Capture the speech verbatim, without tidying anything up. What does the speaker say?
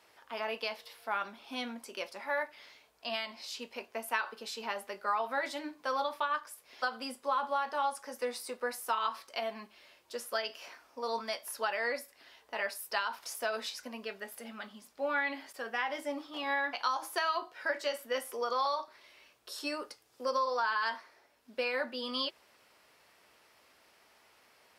I got a gift from him to give to her, and she picked this out because she has the girl version, the little fox. Love these blah blah dolls because they're super soft and just like little knit sweaters that are stuffed. So she's gonna give this to him when he's born. So that is in here. I also purchased this little cute little uh, bear beanie.